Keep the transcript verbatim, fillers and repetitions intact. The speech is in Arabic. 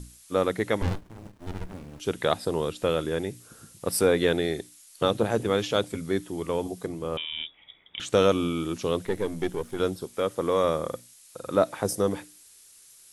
لا لا كيكه مع شركه احسن واشتغل يعني. بس يعني انا طول حياتي معلش قاعد في البيت، واللي هو ممكن ما اشتغل شغلانه كده كده من البيت وفريلانس وبتاع، فاللي هو لا حاسس ان انا